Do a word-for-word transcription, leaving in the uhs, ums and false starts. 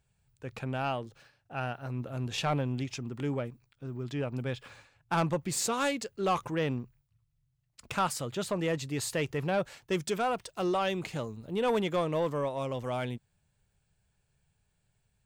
the canal uh, and, and the Shannon, Leitrim, the Blue Way. Uh, we'll do that in a bit. Um, but beside Loughrinn Castle, just on the edge of the estate, they've now they've developed a lime kiln. And you know when you're going over all over Ireland,